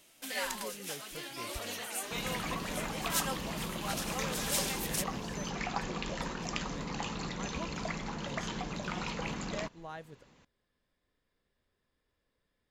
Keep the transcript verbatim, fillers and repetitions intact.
Live with